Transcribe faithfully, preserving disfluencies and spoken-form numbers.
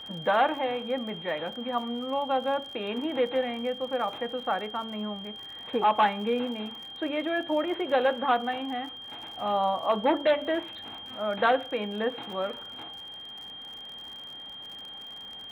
डर है ये मिट जाएगा, क्योंकि हम लोग अगर पेन ही देते रहेंगे तो फिर आपके तो सारे काम नहीं होंगे, आप आएंगे ही नहीं। सो so, ये जो है थोड़ी सी गलत धारणाएं हैं। A good dentist does painless work.